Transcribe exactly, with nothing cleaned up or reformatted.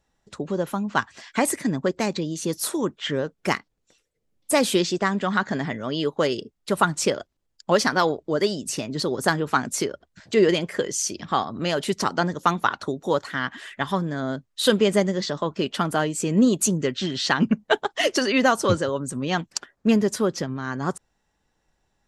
突破的方法，孩子可能会带着一些挫折感，在学习当中他可能很容易会就放弃了。我想到我的以前就是我这样就放弃了，就有点可惜哈，没有去找到那个方法突破它，然后呢顺便在那个时候可以创造一些逆境的智商就是遇到挫折我们怎么样面对挫折嘛，然后